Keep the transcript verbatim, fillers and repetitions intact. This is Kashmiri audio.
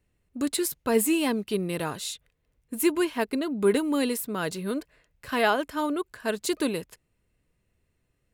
بہٕ چھس پزی امہ کنۍ نراش ز بہٕ ہیٚکہٕ نہٕ بٕڑٕ مٲلس ماجہ ہنٛد خیال تھاونک خرچہٕ تُلتھ۔